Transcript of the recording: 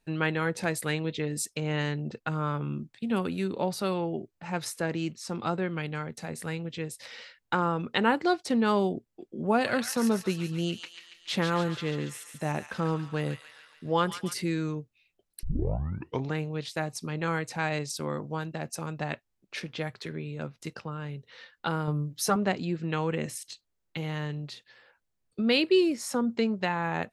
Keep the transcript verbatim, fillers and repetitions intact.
minoritized languages. And, um, you know, you also have studied some other minoritized languages. Um, and I'd love to know, what are some of the unique challenges that come with wanting to a language that's minoritized, or one that's on that trajectory of decline? Um, some that you've noticed, and maybe something that